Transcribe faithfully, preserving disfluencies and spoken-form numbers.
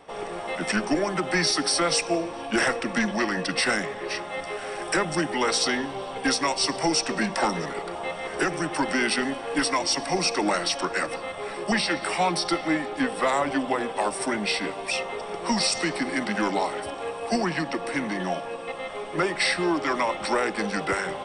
If you're going to be successful, you have to be willing to change. Every blessing is not supposed to be permanent. Every provision is not supposed to last forever. We should constantly evaluate our friendships. Who's speaking into your life? Who are you depending on? Make sure they're not dragging you down.